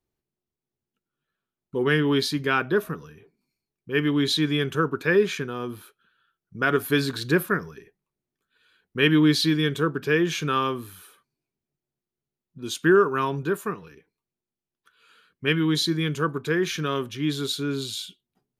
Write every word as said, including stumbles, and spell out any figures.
But maybe we see God differently. Maybe we see the interpretation of metaphysics differently. Maybe we see the interpretation of the spirit realm differently. Maybe we see the interpretation of Jesus's